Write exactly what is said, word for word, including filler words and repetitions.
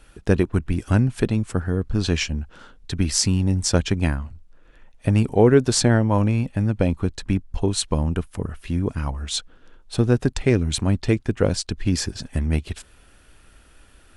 that it would be unfitting for her position to be seen in such a gown, and he ordered the ceremony and the banquet to be postponed for a few hours, so that the tailors might take the dress to pieces and make it